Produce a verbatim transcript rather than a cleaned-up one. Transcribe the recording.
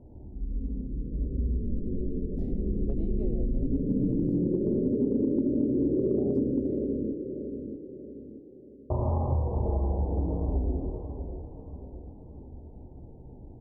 Men ikke alle mænd, som